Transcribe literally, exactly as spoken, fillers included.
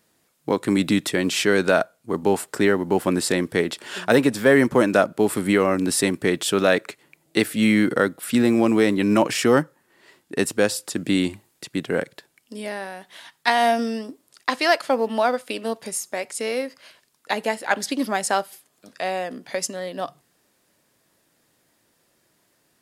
what can we do to ensure that we're both clear, we're both on the same page? I think it's very important that both of you are on the same page. So like, if you are feeling one way and you're not sure, it's best to be to be direct. Yeah. Um, I feel like from a more of a female perspective, I guess I'm speaking for myself um, personally, not